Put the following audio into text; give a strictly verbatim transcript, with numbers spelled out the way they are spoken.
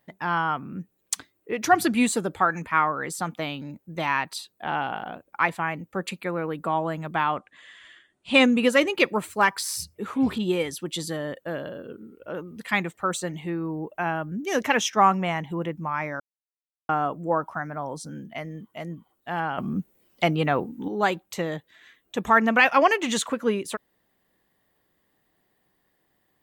um, Trump's abuse of the pardon power is something that uh, I find particularly galling about him, because I think it reflects who he is, which is a, a, a kind of person who, um, you know, kind of strong man who would admire uh, war criminals and and and um, and you know, like to to pardon them. But I, I wanted to just quickly sort of